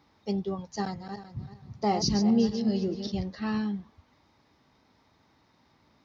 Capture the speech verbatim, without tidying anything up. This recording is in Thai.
เป็นดวงจันทร์แต่ฉันมีเธออยู่เคียงข้าง